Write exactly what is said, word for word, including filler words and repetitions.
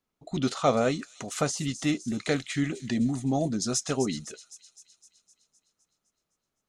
beaucoup de travail pour faciliter le calcul des mouvements des astéroïdes.